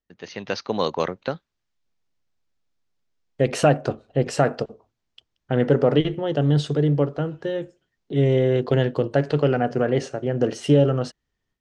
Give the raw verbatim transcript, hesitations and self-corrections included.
¿Te sientas cómodo, correcto? Exacto, exacto. A mi propio ritmo y también súper importante eh, con el contacto con la naturaleza, viendo el cielo, no sé.